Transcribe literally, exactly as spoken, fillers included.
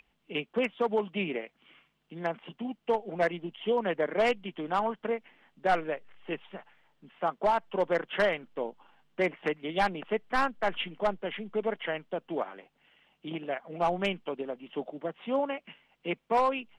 E questo vuol dire innanzitutto una riduzione del reddito inoltre dal sessantaquattro per cento degli anni settanta al cinquantacinque per cento attuale, il, un aumento della disoccupazione e poi